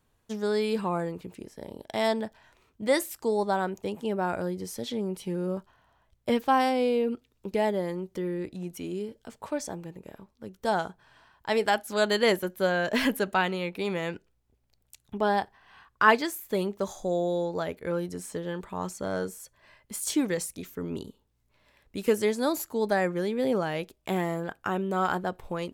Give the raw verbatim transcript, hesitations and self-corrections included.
It's really hard and confusing. And this school that I'm thinking about early decisioning to, if I get in through E D, of course I'm gonna go. Like, duh. I mean, that's what it is. It's a it's a binding agreement. But I just think the whole, like, early decision process is too risky for me. Because there's no school that I really, really like, and I'm not at that point